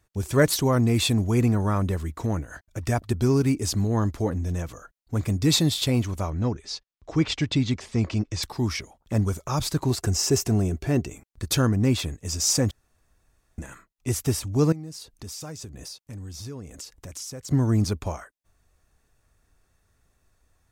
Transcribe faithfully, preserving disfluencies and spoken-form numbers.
With threats to our nation waiting around every corner, adaptability is more important than ever. When conditions change without notice, quick strategic thinking is crucial. And with obstacles consistently impending, determination is essential. It's this willingness, decisiveness, and resilience that sets Marines apart.